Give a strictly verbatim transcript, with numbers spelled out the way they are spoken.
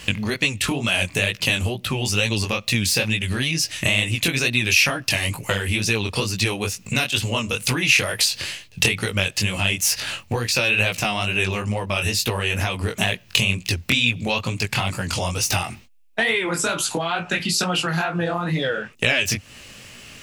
a gripping tool mat that can hold tools at angles of up to seventy degrees. And he took his idea to Shark Tank, where he was able to close the deal with not just one, but three sharks to take GripMat to new heights. We're excited to have Tom on today to learn more about his story and how GripMat came to be. Welcome to Conquering Columbus, Tom. Hey, what's up, squad? Thank you so much for having me on here. Yeah, it's a